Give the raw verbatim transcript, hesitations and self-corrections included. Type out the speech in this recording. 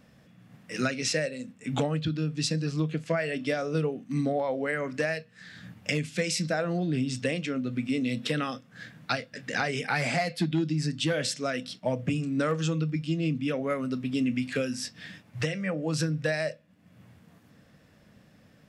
like I said, going to the Vicente Luque fight, I get a little more aware of that. And facing Tyron Woodley, he's dangerous in the beginning. I cannot. I, I I had to do these adjusts, like, of being nervous on the beginning, be aware in the beginning, because Demian wasn't that